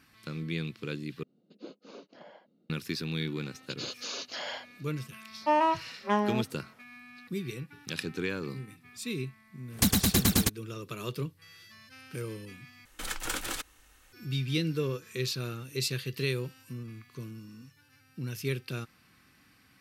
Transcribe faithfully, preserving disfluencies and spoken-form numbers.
también por allí. Por... Narciso, muy buenas tardes. Buenas tardes. ¿Cómo está? Muy bien. ¿Ajetreado? Muy bien. Sí, de un lado para otro, pero viviendo esa, ese ajetreo con una cierta